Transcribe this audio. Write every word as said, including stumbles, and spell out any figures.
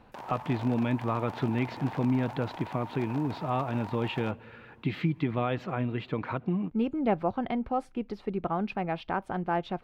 Ab diesem Moment war er zunächst informiert, dass die Fahrzeuge in den U S A eine solche Defeat-Device-Einrichtung hatten. Neben der Wochenendpost gibt es für die Braunschweiger Staatsanwaltschaft